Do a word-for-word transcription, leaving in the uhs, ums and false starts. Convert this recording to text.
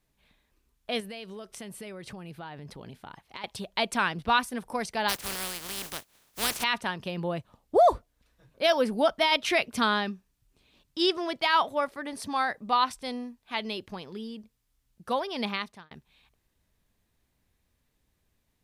as they've looked since they were twenty-five and twenty-five at t- at times. Boston, of course, got out to an early lead, but once halftime came, boy, woo, it was whoop that trick time. Even without Horford and Smart, Boston had an eight-point lead going into halftime.